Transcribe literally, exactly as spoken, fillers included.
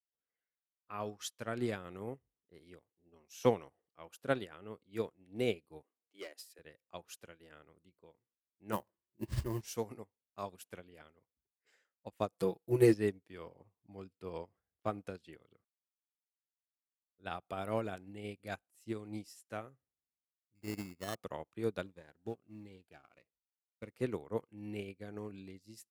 Australiano e io non sono australiano, io nego di essere australiano. Dico: "No, non sono australiano." Ho fatto un esempio molto fantasioso. La parola negazionista deriva proprio dal verbo negare, perché loro negano l'esis